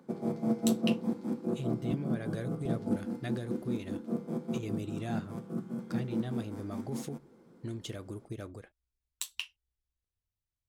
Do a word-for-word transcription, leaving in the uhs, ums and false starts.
Ente y'amabara garikwiragura n'agarikwera eyemereire aha kandi eine amahembe magufu n'omukira gurikwiragura.